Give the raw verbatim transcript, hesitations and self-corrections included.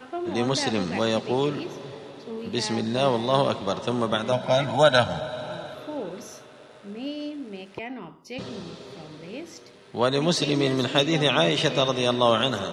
لمسلم ويقول بسم الله والله أكبر، ثم بعده قال وله. ولمسلم من حديث عائشة رضي الله عنها